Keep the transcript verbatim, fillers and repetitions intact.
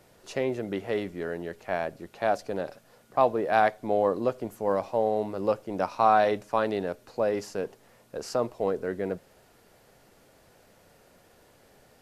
change in behavior in your cat. Your cat's going to probably act more looking for a home, looking to hide, finding a place that at some point they're going to